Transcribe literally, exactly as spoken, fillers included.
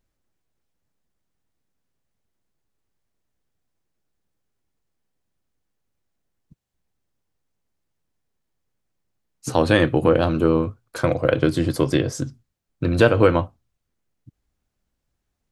好像也不会，他们就看我回来就继续做这些事。你们家的会吗？